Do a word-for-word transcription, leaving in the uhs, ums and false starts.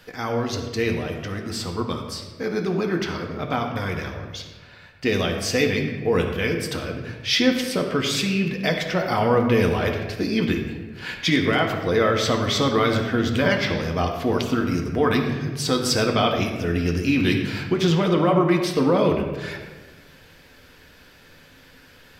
hours of daylight during the summer months, and in the wintertime, about nine hours. Daylight saving, or advanced time, shifts a perceived extra hour of daylight to the evening. Geographically, our summer sunrise occurs naturally about four thirty in the morning and sunset about eight thirty in the evening, which is where the rubber meets the road.